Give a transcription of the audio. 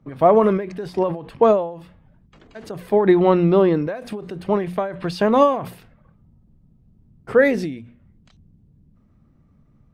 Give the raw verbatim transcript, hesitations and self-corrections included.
If I want to make this level twelve, that's a forty-one million. That's with the twenty-five percent off. Crazy.